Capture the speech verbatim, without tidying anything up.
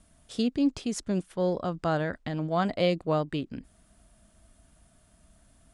heaping teaspoonful of butter, and one egg well beaten.